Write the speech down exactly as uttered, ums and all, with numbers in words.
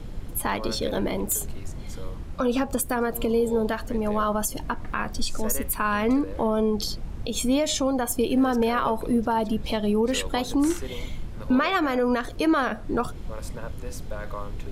zeitliche Remens. Und ich habe das damals gelesen und dachte mir, wow, was für abartig große Zahlen. Und ich sehe schon, dass wir immer mehr auch über die Periode sprechen. Meiner Meinung nach immer noch